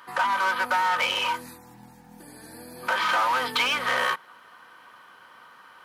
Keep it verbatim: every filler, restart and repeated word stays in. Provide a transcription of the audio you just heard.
God was a baddie, but so was Jesus.